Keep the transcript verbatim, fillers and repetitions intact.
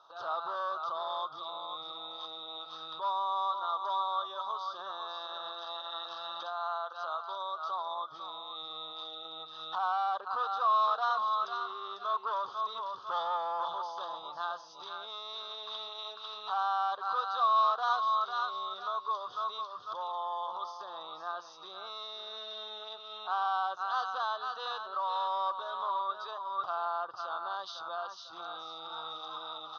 تب و تابیم با نوای حسین، در تب و تابیم هر کجا رفتیم و گفتیم با حسین هستیم، هر کجا رفتیم و گفتیم با حسین هستیم، از ازل دل را به موج پرچمش بستیم.